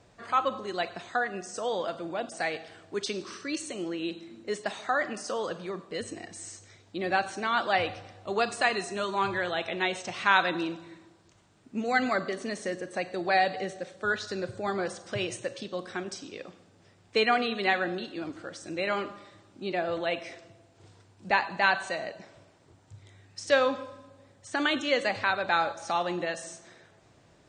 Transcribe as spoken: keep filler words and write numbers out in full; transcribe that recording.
Probably like the heart and soul of a website, which increasingly is the heart and soul of your business. You know, that's not like, a website is no longer like a nice to have. I mean, more and more businesses, it's like the web is the first and the foremost place that people come to you. They don't even ever meet you in person. They don't, you know, like, that. that's it. So some ideas I have about solving this.